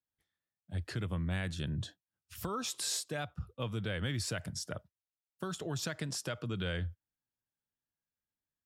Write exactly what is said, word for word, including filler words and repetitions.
I could have imagined. First step of the day, maybe second step. First or second step of the day.